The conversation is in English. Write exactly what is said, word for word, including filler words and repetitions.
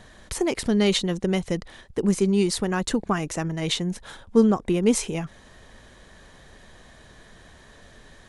An explanation of the method that was in use when I took my examinations will not be amiss here.